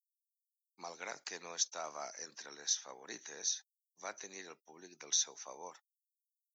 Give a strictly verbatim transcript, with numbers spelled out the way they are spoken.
Malgrat que no estava entre les favorites, va tenir el públic del seu favor.